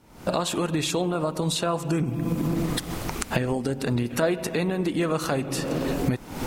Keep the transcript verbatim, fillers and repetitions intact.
as oor die sonde wat ons self doen. Hy wil dit in die tyd en in die ewigheid met